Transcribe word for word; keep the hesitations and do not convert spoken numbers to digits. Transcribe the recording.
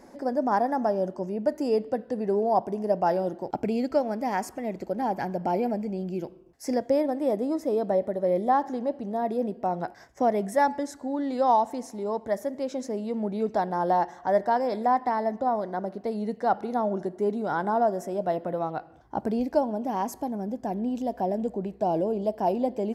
வந்து மரண பயம் இருக்கும், விபத்து ஏற்பட்டு விடுவோம் அப்படிங்கிற பயம் இருக்கும். அப்படி இருக்கவங்க வந்து ஆஸ்பன் எடுத்துக்கொண்டு அது அந்த பயம் வந்து நீங்கிடும். சில பேர் வந்து எதையும் செய்ய பயப்படுவார், எல்லாத்துலேயுமே பின்னாடியே நிற்பாங்க. ஃபார் எக்ஸாம்பிள் ஸ்கூல்லையோ ஆஃபீஸ்லேயோ ப்ரெசன்டேஷன் செய்ய முடியும் தன்னால், அதற்காக எல்லா டேலண்ட்டும் அவங்க நம்மக்கிட்ட இருக்குது அப்படின்னு அவங்களுக்கு தெரியும், ஆனாலும் அதை செய்ய பயப்படுவாங்க. அப்படி இருக்கவங்க வந்து ஆஸ்பனை வந்து தண்ணீரில் கலந்து குடித்தாலோ இல்லை கையில் தெளி